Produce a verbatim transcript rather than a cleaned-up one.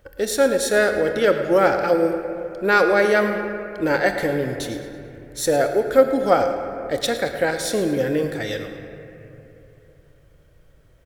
Esiane sɛ wɔde aburo a awo na wayam na ɛka no nti, sɛ woka gu hɔ a ɛkyɛ kakra sen nnuane nkaeɛ no.